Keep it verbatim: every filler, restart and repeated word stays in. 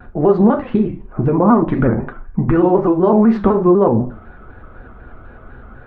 Was not he the mountebank below the lowest of the low?